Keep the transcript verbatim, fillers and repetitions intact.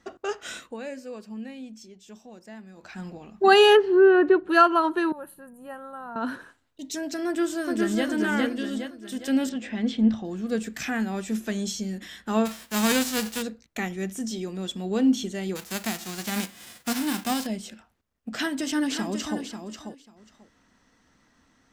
我也是，我从那一集之后，我再也没有看过了。我也是，就不要浪费我时间了。就真真的就是人家在那儿，就是就真的是全情投入的去看，然后去分析，然后然后又是就是感觉自己有没有什么问题在有则改之后在下面，然后他们俩抱在一起了，我看着就像那小丑小丑小丑。